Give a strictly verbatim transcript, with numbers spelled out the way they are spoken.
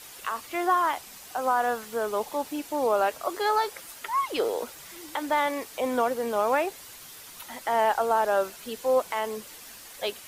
after that, a lot of the local people were like, okay, like, screw you. And then in northern Norway, uh, a lot of people and like